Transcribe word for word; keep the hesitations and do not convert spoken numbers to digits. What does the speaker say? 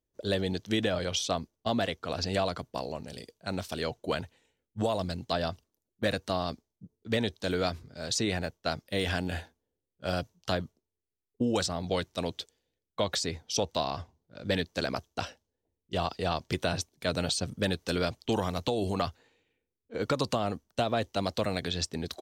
levinnyt video, jossa amerikkalaisen jalkapallon eli N F L-joukkueen valmentaja vertaa venyttelyä siihen, että ei hän tai U S A on voittanut kaksi sotaa venyttelemättä ja, ja pitää käytännössä venyttelyä turhana touhuna. Katsotaan, tämä väittämä todennäköisesti nyt